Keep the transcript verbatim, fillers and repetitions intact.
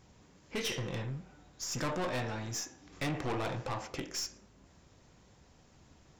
H and M, Singapore Airlines, and Polar and Puff Cakes.